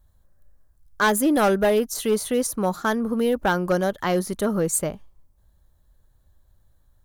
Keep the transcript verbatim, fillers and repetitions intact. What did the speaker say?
আজি নলবাৰীত শ্ৰী শ্ৰী শ্মশানভূমিৰ প্ৰাংগণত আয়োজিত হৈছে